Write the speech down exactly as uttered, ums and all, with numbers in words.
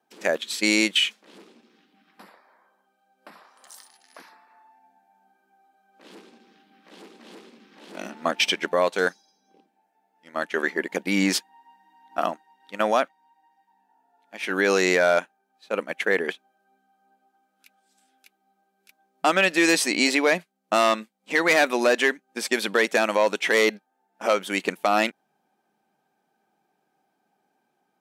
Attach siege. And march to Gibraltar. You march over here to Cadiz. Oh, you know what? I should really uh, set up my traders. I'm going to do this the easy way. Um, here we have the ledger. This gives a breakdown of all the trade hubs we can find.